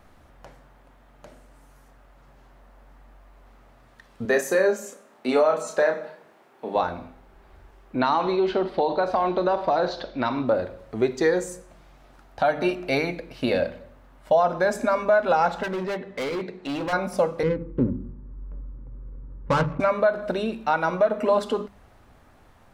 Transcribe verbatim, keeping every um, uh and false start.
This is your step one. Now you should focus on to the first number, which is thirty-eight here. For this number, last digit eight, even, so take two. First number three, a number close to